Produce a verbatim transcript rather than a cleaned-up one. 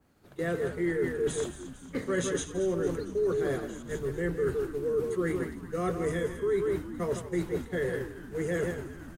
gather here this precious corner of the courthouse and remember the word freedom. God, we have freedom because people care. We have